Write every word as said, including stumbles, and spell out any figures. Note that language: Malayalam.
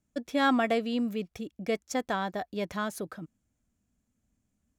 അയോദ്ധ്യാമടവീം വിദ്ധി ഗച്ഛ താത യഥാസുഖം